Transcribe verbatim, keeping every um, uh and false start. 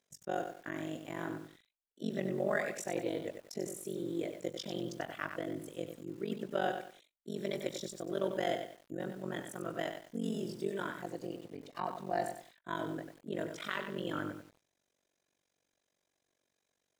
book, I am even more excited to see the change that happens if you read the book, even if it's just a little bit, you implement some of it. Please do not hesitate to reach out to us. Um, you know, tag me on